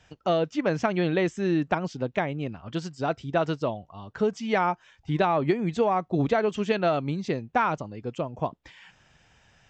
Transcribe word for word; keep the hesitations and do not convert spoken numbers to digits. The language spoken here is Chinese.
呃，基本上有点类似当时的概念啊，就是只要提到这种呃科技啊，提到元宇宙啊，股价就出现了明显大涨的一个状况。